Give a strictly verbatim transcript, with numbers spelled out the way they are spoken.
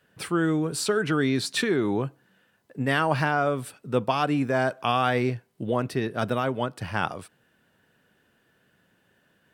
through surgeries to now have the body that I wanted, uh, that I want to have.